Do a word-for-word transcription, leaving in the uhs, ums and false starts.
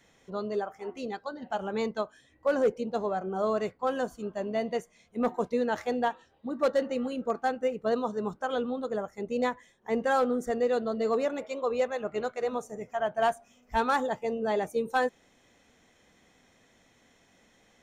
donde la Argentina, con el Parlamento, con los distintos gobernadores, con los intendentes, hemos construido una agenda muy potente y muy importante y podemos demostrarle al mundo que la Argentina ha entrado en un sendero en donde gobierne quien gobierne, lo que no queremos es dejar atrás jamás la agenda de las infancias.